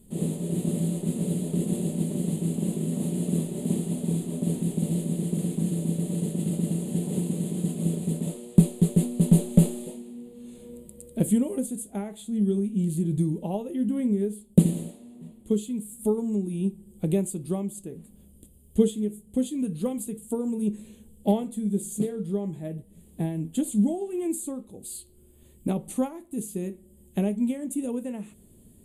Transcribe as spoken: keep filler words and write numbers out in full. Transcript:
If you notice, it's actually really easy to do. All that you're doing is pushing firmly against the drumstick, pushing it, pushing the drumstick firmly onto the snare drum head, and just rolling in circles. Now practice it, and I can guarantee that within a